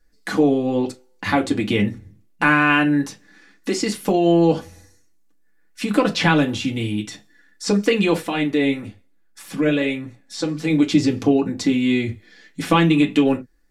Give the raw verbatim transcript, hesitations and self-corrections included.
called How to Begin. And this is for, if you've got a challenge you need, something you're finding thrilling, something which is important to you, you're finding it daunting,